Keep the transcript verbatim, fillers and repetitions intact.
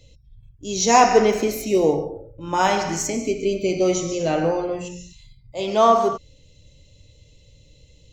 e já beneficiou mais de cento e trinta e dois mil alunos em nove